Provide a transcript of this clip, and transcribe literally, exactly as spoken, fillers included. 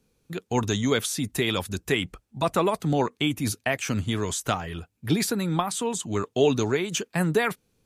or the U F C tail of the tape, but a lot more eighties action hero style. Glistening muscles were all the rage, and their